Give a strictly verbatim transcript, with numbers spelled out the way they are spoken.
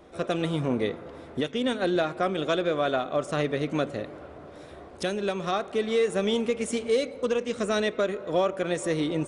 ख़त्म नहीं होंगे। यकीनन अल्लाह कामिल ग़लबे वाला और साहिब हिकमत है। चंद लम्हात के लिए ज़मीन के किसी एक कुदरती ख़ज़ाने पर गौर करने से ही